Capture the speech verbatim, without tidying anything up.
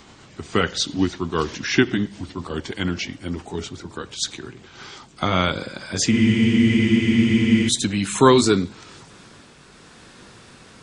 effects with regard to shipping, with regard to energy, and, of course, with regard to security. Uh, as he used to be frozen